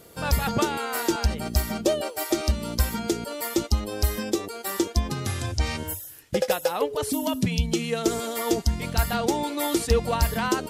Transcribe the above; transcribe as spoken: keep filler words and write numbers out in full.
Bye bye bye. E cada um com a sua opinião, e cada um no seu quadrado.